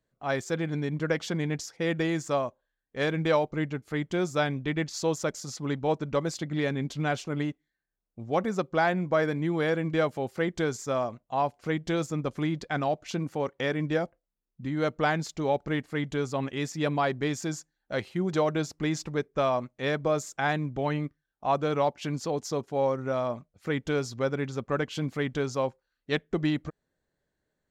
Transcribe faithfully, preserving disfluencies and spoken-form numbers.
I said it in the introduction, in its heydays, uh, Air India operated freighters and did it so successfully, both domestically and internationally. What is the plan by the new Air India for freighters? Uh, are freighters in the fleet an option for Air India? Do you have plans to operate freighters on A C M I basis? A huge orders placed with uh, Airbus and Boeing. Other options also for uh, freighters, whether it is a production freighters of yet to be